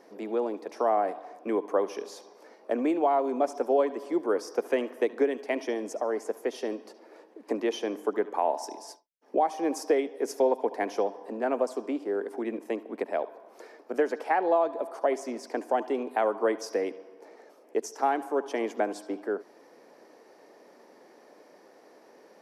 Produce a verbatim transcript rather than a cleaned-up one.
and be willing to try new approaches. And meanwhile, we must avoid the hubris to think that good intentions are a sufficient condition for good policies. Washington State is full of potential, and none of us would be here if we didn't think we could help. But there's a catalog of crises confronting our great state. It's time for a change, Madam Speaker.